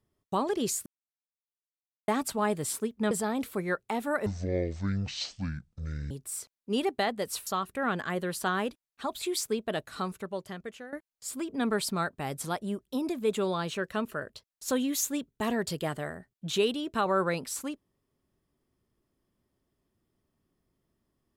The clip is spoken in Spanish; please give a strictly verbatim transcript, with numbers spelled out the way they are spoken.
quality sleep. That's why the Sleep Number is designed for your ever-evolving sleep needs. Need a bed that's softer on either side? Helps you sleep at a comfortable temperature? Sleep Number smart beds let you individualize your comfort, so you sleep better together. J D Power ranks Sleep